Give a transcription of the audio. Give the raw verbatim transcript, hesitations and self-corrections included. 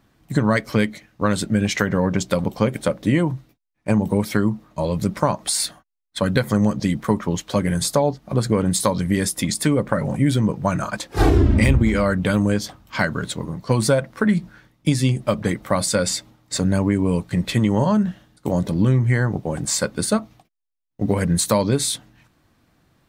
You can right click, run as administrator, or just double click. It's up to you. And we'll go through all of the prompts. So I definitely want the Pro Tools plugin installed. I'll just go ahead and install the V S Ts too. I probably won't use them, but why not? And we are done with Hybrid. So we're going to close that. Pretty easy update process. So now we will continue on. Let's go on to Loom here. We'll go ahead and set this up. We'll go ahead and install this.